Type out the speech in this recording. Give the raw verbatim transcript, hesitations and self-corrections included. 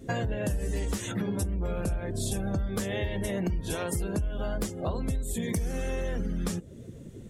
мұның бар айтшы менен жасырған ал мен сүйген